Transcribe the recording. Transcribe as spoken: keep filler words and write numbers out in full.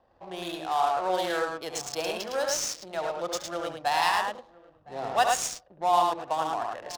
me uh, earlier, it's dangerous, you know, it looks really bad. Yeah. What's wrong with the bond market?